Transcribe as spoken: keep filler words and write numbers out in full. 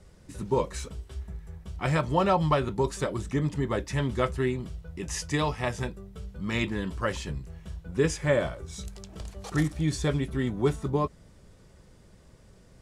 The Books. I have one album by The Books that was given to me by Tim Guthrie. It still hasn't made an impression. This has Prefuse seventy-three with the book.